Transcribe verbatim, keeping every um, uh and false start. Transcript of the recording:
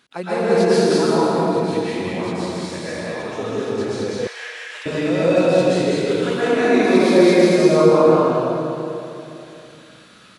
I know this is